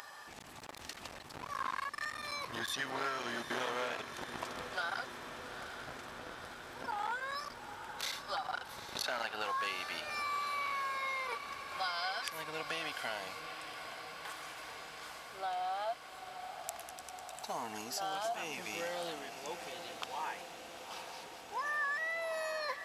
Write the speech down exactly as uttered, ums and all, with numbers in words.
Yes, you will. You'll be alright. Love? Love? Love? You sound like a little baby. Love? You sound like a little baby crying. Love? Tony, you sound like a baby. Temporarily relocated. Why?